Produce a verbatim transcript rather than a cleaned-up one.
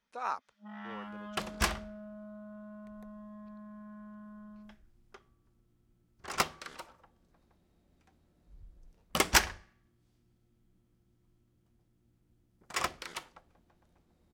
Stop! roared Little John.